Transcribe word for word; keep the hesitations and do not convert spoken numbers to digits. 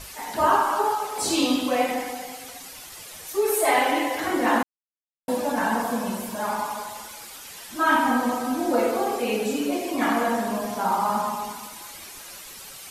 quattro, cinque. Sul sei andiamo sul canale a sinistra. Mancano due conteggi e finiamo la prima ottava.